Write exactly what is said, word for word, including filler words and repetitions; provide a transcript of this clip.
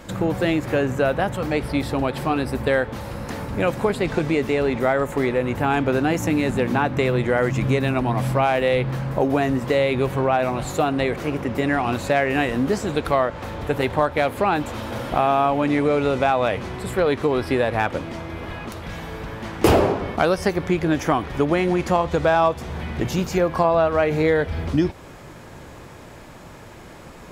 Cool things, because uh, that's what makes these so much fun, is that they're, you know, of course they could be a daily driver for you at any time, but the nice thing is they're not daily drivers. You get in them on a Friday, a Wednesday, go for a ride on a Sunday, or take it to dinner on a Saturday night. And this is the car that they park out front uh, when you go to the valet. It's just really cool to see that happen. All right, let's take a peek in the trunk. The wing we talked about, the G T O call out right here, new